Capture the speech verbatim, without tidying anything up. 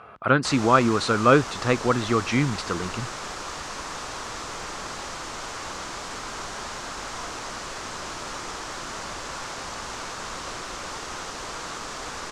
I don't see why you are so loath to take what is your due, Mister Lincoln.